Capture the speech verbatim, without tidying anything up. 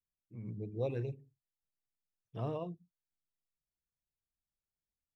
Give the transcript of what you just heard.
بالولد ده. اه.